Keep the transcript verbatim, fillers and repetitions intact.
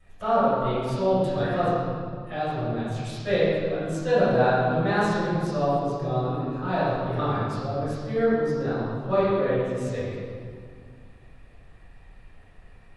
thought of being sold to my husband, as my master spake, but instead of that, my master himself was gone, and I left behind, so that my spirit was now quite ready to sink.